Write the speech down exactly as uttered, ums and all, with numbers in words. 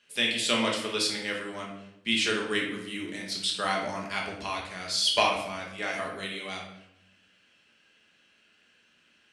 Thank you so much for listening, everyone. Be sure to rate, review, and subscribe on Apple Podcasts, Spotify, the iHeartRadio app.